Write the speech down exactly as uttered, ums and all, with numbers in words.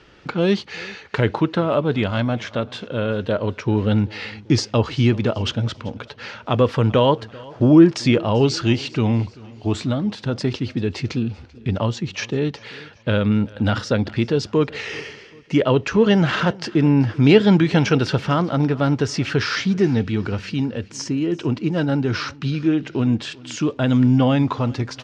Frankreich. Kalkutta, aber die Heimatstadt äh, der Autorin, ist auch hier wieder Ausgangspunkt. Aber von dort holt sie aus Richtung Russland, tatsächlich, wie der Titel in Aussicht stellt, ähm, nach Sankt Petersburg. Die Autorin hat in mehreren Büchern schon das Verfahren angewandt, dass sie verschiedene Biografien erzählt und ineinander spiegelt und zu einem neuen Kontext